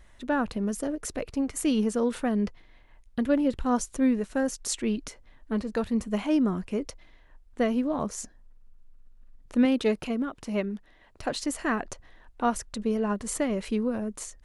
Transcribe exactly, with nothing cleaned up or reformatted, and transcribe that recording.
about him as though expecting to see his old friend, and when he had passed through the first street and had got into the Haymarket, there he was. The Major came up to him, touched his hat, asked to be allowed to say a few words,